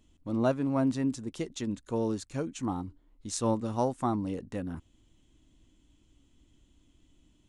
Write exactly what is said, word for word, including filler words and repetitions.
When Levin went into the kitchen to call his coachman, he saw the whole family at dinner.